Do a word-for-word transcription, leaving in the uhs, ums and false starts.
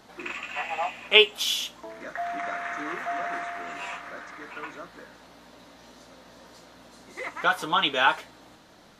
H. Yep, we got two letters for you. Let's get those up there. Got some money back.